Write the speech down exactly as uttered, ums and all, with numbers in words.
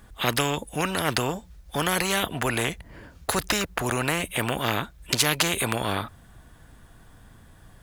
ᱟᱫᱚ ᱩᱱ ᱟᱫᱚ ᱚᱱᱟ ᱨᱮᱭᱟᱜ ᱵᱚᱞᱮ ᱠᱷᱚᱛᱤ ᱯᱩᱨᱚᱱᱮ ᱮᱢᱚᱜᱼᱟ, ᱡᱟᱜᱮ ᱮᱢᱚᱜᱼᱟ᱾